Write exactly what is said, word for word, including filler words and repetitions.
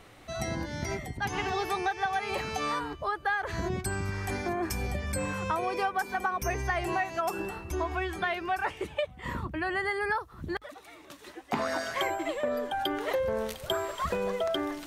Sakit usong katlawa niyo. Utar. Amo dyan basta mga first timer ko. Mga first timer. Ulo, ulo, ulo, ulo.